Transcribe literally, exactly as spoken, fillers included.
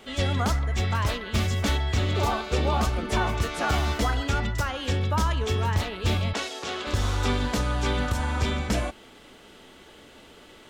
Him up the fight. Walk the walk and talk the talk. Why not fight for your right?